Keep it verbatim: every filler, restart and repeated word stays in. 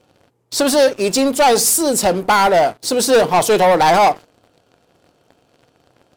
是不是已经赚四成八了？是不是？好，所以头来哈，